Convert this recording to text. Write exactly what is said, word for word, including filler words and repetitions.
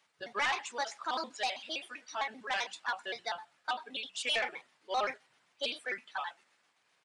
The branch was called the Haverton branch after the company chairman, Lord Haverton.